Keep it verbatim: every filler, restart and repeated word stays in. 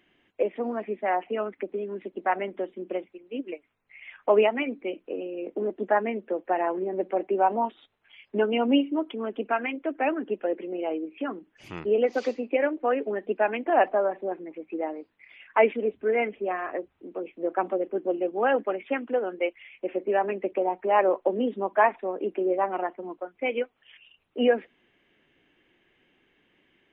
eh, son unhas instalacións que teñen uns equipamentos imprescindibles. Obviamente, eh, un equipamento para a Unión Deportiva Mos non é o mismo que un equipamento para un equipo de primeira división. Mm. E eles o que fixeron foi un equipamento adaptado ás súas necesidades. Hai jurisprudencia pois, do campo de fútbol de Bueu, por exemplo, donde efectivamente queda claro o mismo caso e que lle dan a razón ao Concello, e os